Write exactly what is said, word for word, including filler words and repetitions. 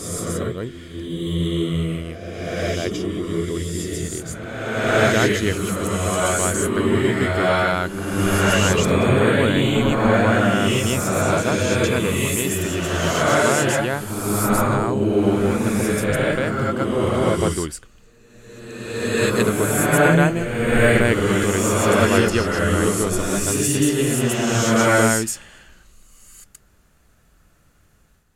Со мной. И дальше будет только интересно. Также я хочу познакомить вас с такой рубрикой, как «Знаешь что-то новое». И буквально месяц назад, в начале этого месяца, если не ошибаюсь, я узнал о таком интересном проекте, как Новый Подольск. Это вот в Инстаграме, проект, который создала девушка Йосиф Анастасия, если не ошибаюсь.